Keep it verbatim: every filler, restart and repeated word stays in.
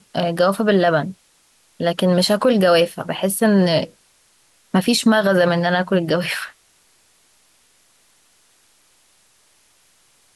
آه، جوافة باللبن. لكن مش هاكل جوافة، بحس ان مفيش مغزى من ان انا اكل الجوافة.